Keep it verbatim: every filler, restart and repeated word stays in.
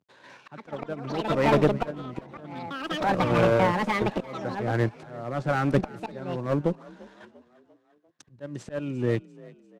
حتى لو ده بنقطة قليلة جدا جدا يعني مثلا عندك كريستيانو رونالدو، ده مثال